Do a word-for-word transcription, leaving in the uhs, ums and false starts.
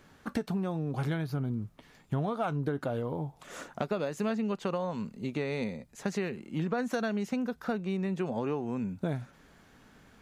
대통령 관련해서는 영화가 안 될까요? 아까 말씀하신 것처럼 이게 사실 일반 사람이 생각하기는 좀 어려운 네.